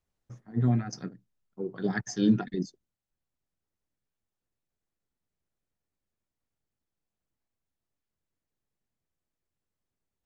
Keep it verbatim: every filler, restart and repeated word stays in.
حاجة وأنا هسألك، أو العكس اللي أنت عايزه.